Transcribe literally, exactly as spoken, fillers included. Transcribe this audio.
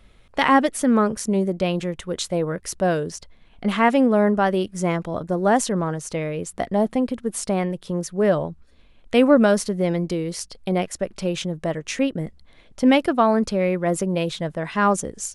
The abbots and monks knew the danger to which they were exposed, and having learned by the example of the lesser monasteries that nothing could withstand the king's will, they were most of them induced, in expectation of better treatment, to make a voluntary resignation of their houses.